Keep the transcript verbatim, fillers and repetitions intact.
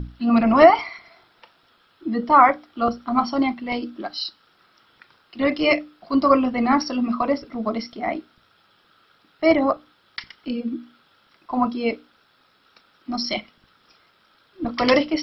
El número nueve, de Tarte, los Amazonia Clay Blush. Creo que junto con los de NARS son los mejores rubores que hay. Pero, eh, como que, no sé, los colores que